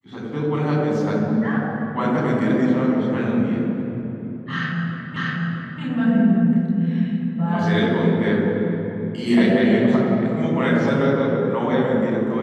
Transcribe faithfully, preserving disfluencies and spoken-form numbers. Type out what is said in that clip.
O sea, tú te pones a pensar cuántas mentiras dice una persona en un día. Imagínate. Hacer el Vale. conteo. Y hay, hay, o sea, es como ponerse el reto, no voy a mentir en todo